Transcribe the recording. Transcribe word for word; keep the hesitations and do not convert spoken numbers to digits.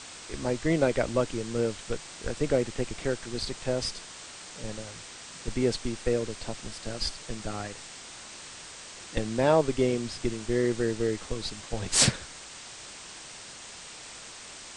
my Green Knight got lucky and lived, but I think I had to take a characteristic test, and uh, the B S B failed a toughness test and died. And now the game's getting very, very, very close in points.